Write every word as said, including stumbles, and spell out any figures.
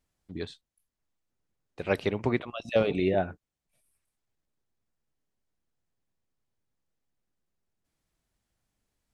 Cambios. Te requiere un poquito más de habilidad.